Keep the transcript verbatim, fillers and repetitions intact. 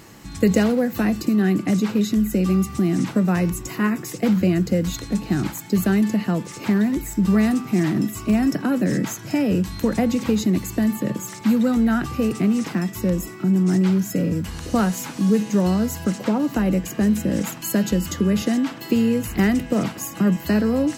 The Delaware five two nine Education Savings Plan provides tax-advantaged accounts designed to help parents, grandparents, and others pay for education expenses. You will not pay any taxes on the money you save. Plus, withdrawals for qualified expenses such as tuition, fees, and books are federal